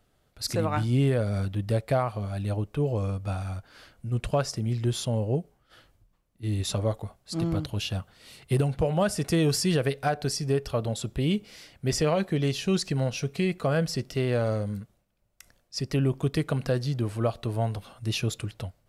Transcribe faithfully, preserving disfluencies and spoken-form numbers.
Parce que c'est les vrai. billets euh, de Dakar euh, aller-retour, euh, bah, nous trois, c'était mille deux cents euros. Et ça va, quoi. C'était mmh. pas trop cher. Et donc, pour moi, c'était aussi... J'avais hâte aussi d'être dans ce pays. Mais c'est vrai que les choses qui m'ont choqué, quand même, c'était... Euh, c'était le côté, comme tu as dit, de vouloir te vendre des choses tout le temps.